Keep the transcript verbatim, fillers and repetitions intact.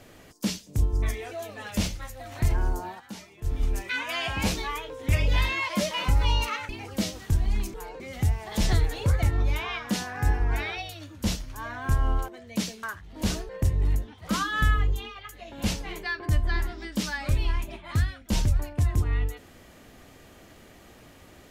Karaoke night.